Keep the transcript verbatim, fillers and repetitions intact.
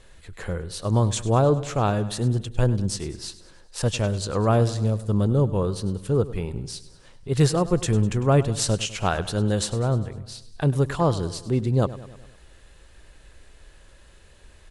occurs amongst wild tribes in the dependencies, such as a rising of the Manobos in the Philippines, it is opportune to write of such tribes and their surroundings, and the causes leading up